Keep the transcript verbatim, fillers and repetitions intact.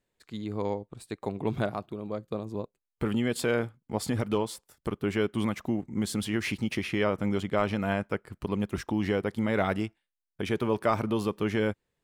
prostě konglomerátu, nebo jak to nazvat? První věc je vlastně hrdost, protože tu značku, myslím si, že všichni Češi, a ten, kdo říká, že ne, tak podle mě trošku lže, tak ji mají rádi. Takže je to velká hrdost za to, že